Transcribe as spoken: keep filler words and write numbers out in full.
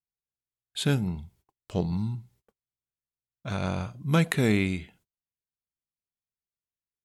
ซึ่งผมเอ่อไม่เคย